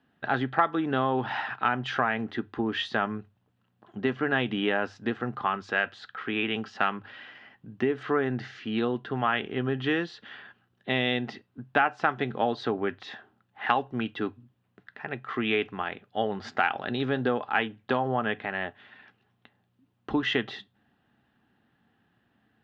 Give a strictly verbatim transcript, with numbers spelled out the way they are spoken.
As you probably know, I'm trying to push some different ideas, different concepts, creating some different feel to my images. And that's something also which helped me to kind of create my own style. And even though I don't want to kind of push it